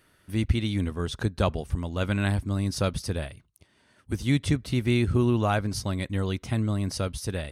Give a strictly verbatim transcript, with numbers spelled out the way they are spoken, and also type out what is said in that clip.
V P D universe could double from eleven point five million subs today. With YouTube T V, Hulu Live, and Sling at nearly ten million subs today,